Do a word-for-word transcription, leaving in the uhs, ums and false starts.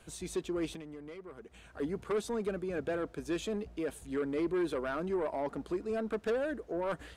situation in your neighborhood. Are you personally going to be in a better position if your neighbors around you are all completely unprepared, or